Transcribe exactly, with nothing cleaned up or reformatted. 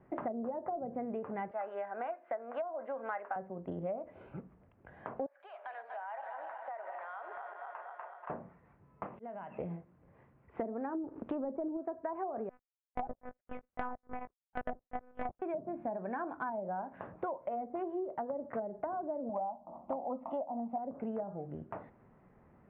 संज्ञा का वचन देखना चाहिए हमें। संज्ञा जो हमारे पास होती है उसके अनुसार हम सर्वनाम लगाते हैं। सर्वनाम के वचन हो सकता है और जैसे सर्वनाम आएगा तो ऐसे ही अगर कर्ता अगर हुआ तो उसके अनुसार क्रिया होगी।